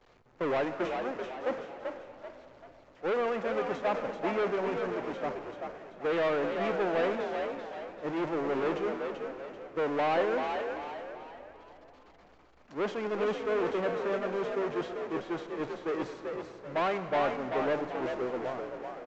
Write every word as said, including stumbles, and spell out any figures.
So why did Krishna write? We're the only thing that can stop us. We are the only thing that can stop us. They are an evil race, an evil religion. They're liars. Listening to the news story, what they have to say on the news story, just it's just it's it's, it's mind-boggling the levels to which they're alive.